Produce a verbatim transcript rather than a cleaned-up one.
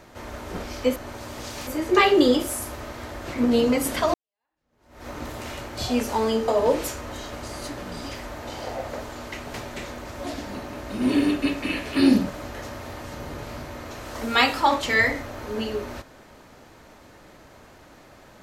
This, this is my niece. Her name is Talia. She's only old. In my culture, we